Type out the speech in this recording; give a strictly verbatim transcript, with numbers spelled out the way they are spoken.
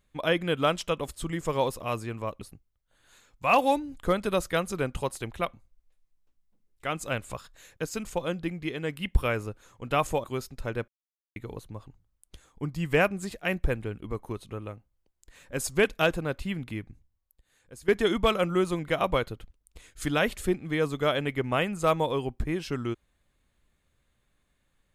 im eigenen Land statt auf Zulieferer aus Asien warten müssen. Warum könnte das Ganze denn trotzdem klappen? Ganz einfach. Es sind vor allen Dingen die Energiepreise und davor den größten Teil der Wege ausmachen. Und die werden sich einpendeln über kurz oder lang. Es wird Alternativen geben. Es wird ja überall an Lösungen gearbeitet. Vielleicht finden wir ja sogar eine gemeinsame europäische Lösung.